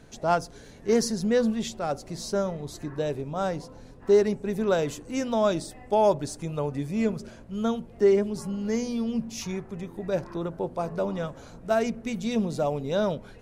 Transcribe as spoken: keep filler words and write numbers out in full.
estados, esses mesmos estados que são os que devem mais, terem privilégio. E nós, pobres que não devíamos, não termos nenhum tipo de cobertura por parte da União. Daí pedimos à União